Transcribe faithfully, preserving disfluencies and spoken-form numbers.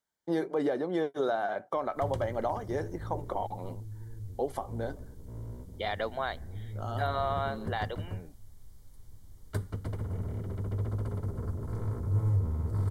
Như bây giờ giống như là con đặt đâu mà bạn ở đó vậy, không còn bổn phận nữa. Dạ đúng rồi. Đó. Nó là đúng.